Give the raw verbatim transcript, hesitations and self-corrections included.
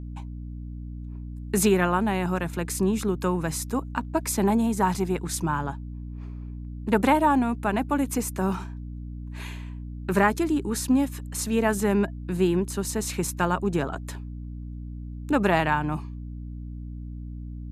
Zírala na jeho reflexní žlutou vestu a pak se na něj zářivě usmála. Dobré ráno, pane policisto. Vrátil jí úsměv s výrazem vím, co se schystala udělat. Dobré ráno.